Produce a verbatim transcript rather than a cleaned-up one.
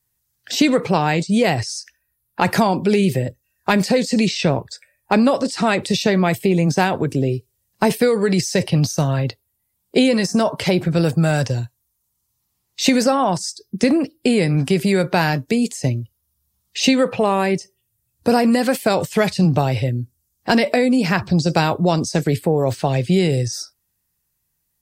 She replied, yes. I can't believe it. I'm totally shocked. I'm not the type to show my feelings outwardly. I feel really sick inside. Ian is not capable of murder. She was asked, didn't Ian give you a bad beating? She replied, but I never felt threatened by him, and it only happens about once every four or five years.